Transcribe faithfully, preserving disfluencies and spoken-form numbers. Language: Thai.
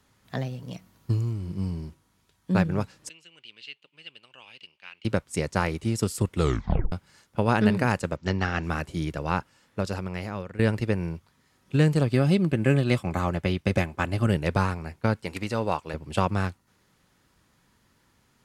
อะไรอย่างเงี้ยอืมอืมกลายเป็นว่าซึ่งซึ่งบางทีไม่ใช่ไม่จำเป็นต้องรอให้ถึงการที่แบบเสียใจที่สุดๆเลยเพราะว่าอันนั้นก็อาจจะแบบนานๆมาทีแต่ว่าเราจะทำยังไงให้เอาเรื่องที่เป็นเรื่องที่เราคิดว่าเฮ้ยมันเป็นเรื่องเล็กๆของเราเนี่ยไปไปแบ่งปันให้คนอื่นได้บ้างนะก็อย่างที่พี่เจ้าบอกเลยผมชอบมาก